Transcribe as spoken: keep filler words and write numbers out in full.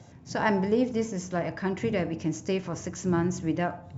so I believe this is like a country that we can stay for six months without